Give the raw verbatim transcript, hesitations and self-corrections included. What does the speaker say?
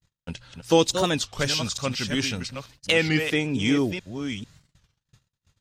Thoughts, comments, questions, contributions, anything you